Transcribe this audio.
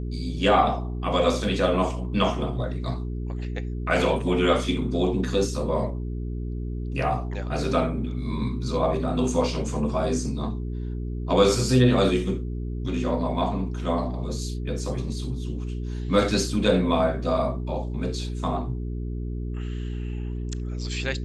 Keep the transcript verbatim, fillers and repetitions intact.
Ja, aber das finde ich ja noch, noch langweiliger. Okay. Also, obwohl du da viel geboten kriegst, aber ja, Ja. also dann, mm, so habe ich eine andere Vorstellung von Reisen, ne? Aber es ist sicherlich, also ich würde würde ich auch mal machen, klar, aber es, jetzt habe ich nicht so gesucht. Möchtest du denn mal da auch mitfahren? Also vielleicht